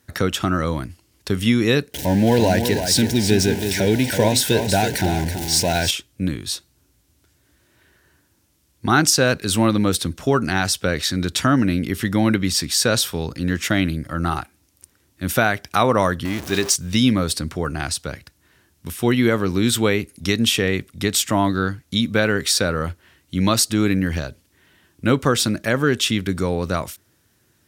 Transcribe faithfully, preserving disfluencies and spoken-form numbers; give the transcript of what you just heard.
Coach Hunter Owen. To view it or more like it, simply visit cody crossfit dot com slash news. Mindset is one of the most important aspects in determining if you're going to be successful in your training or not. In fact, I would argue that it's the most important aspect. Before you ever lose weight, get in shape, get stronger, eat better, et cetera, you must do it in your head. No person ever achieved a goal without